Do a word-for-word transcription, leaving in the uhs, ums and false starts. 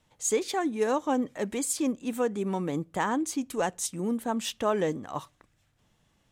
Sicher Jören ein bisschen über die momentane Situation vom Stollen auch.